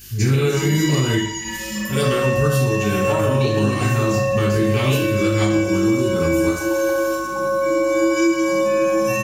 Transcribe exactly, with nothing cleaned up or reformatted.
You know what I mean? Like, I got my own personal gym at home where I have my big house because I have all my money that I'm flexing.